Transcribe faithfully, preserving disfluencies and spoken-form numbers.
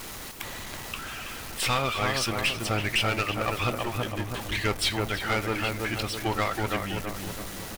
Zahlreich sind seine kleineren Abhandlungen in den Publikationen der Kaiserlichen Petersburger Akademie.